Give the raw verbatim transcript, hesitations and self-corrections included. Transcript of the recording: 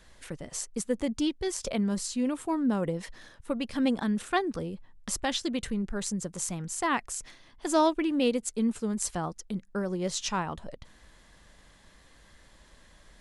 for this is that the deepest and most uniform motive for becoming unfriendly, especially between persons of the same sex, has already made its influence felt in earliest childhood.